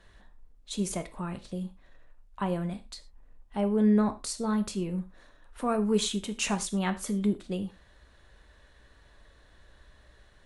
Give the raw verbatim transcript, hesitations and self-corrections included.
she said quietly. "I own it. I will not lie to you, for I wish you to trust me absolutely."